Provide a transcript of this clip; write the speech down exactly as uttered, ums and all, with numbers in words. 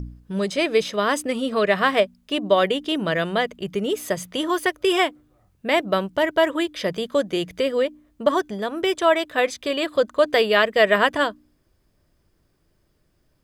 मुझे विश्वास नहीं हो रहा है कि बॉडी की मरम्मत इतनी सस्ती हो सकती है! मैं बम्पर पर हुई क्षति को देखते हुए बहुत लंबे चौड़े खर्च के लिए खुद को तैयार कर रहा था।